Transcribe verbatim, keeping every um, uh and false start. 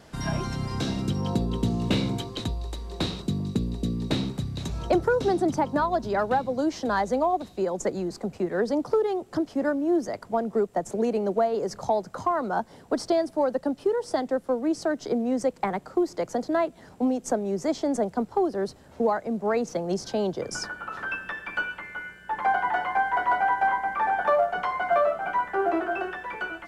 Improvements in technology are revolutionizing all the fields that use computers, including computer music. One group that's leading the way is called CARMA, which stands for the Computer Center for Research in Music and Acoustics. And tonight, we'll meet some musicians and composers who are embracing these changes.